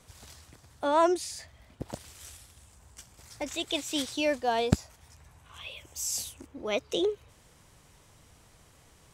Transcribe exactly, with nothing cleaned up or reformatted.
Arms. As you can see here, guys, I am sweating.